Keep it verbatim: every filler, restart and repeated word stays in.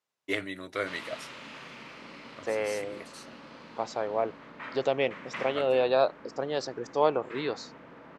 diez minutos de mi casa. No sé Sí, si... pasa igual. Yo también, extraño de allá, extraño de San Cristóbal los ríos.